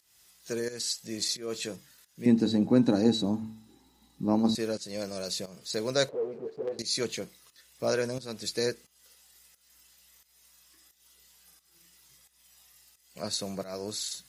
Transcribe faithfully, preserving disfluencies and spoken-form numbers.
tres dieciocho. Mientras se encuentra eso, vamos a ir al Señor en oración. Segunda de Corintios tres dieciocho. Padre, venimos ante usted asombrados